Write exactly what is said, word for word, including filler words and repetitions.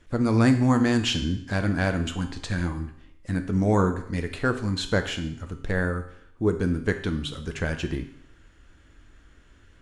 From the Langmore mansion, Adam Adams went to town, and at the morgue made a careful inspection of the pair who had been the victims of the tragedy.